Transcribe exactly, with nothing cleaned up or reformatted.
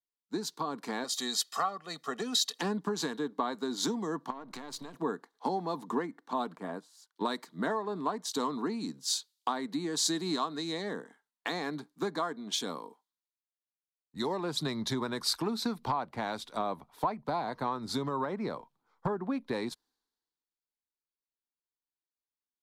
This podcast is proudly produced and presented by the Zoomer Podcast Network, home of great podcasts like Marilyn Lightstone Reads, Idea City on the Air, and The Garden Show. You're listening to an exclusive podcast of Fight Back on Zoomer Radio, heard weekdays